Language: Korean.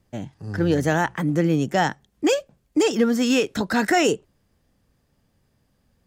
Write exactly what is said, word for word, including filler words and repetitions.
네. 음. 그럼 여자가 안 들리니까 네? 네? 이러면서 얘 더 가까이